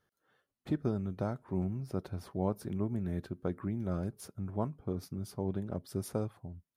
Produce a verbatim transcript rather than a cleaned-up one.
People in a dark room that has walls illuminated by green lights and one person is holding up their cellphone.